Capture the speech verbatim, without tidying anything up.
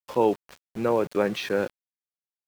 hope, no adventure.